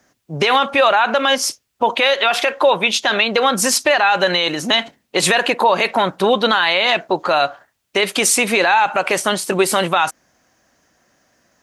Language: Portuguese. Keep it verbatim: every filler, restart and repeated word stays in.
Deu uma piorada, mas porque eu acho que a Covid também deu uma desesperada neles, né? Eles tiveram que correr com tudo na época, teve que se virar para a questão de distribuição de vacina.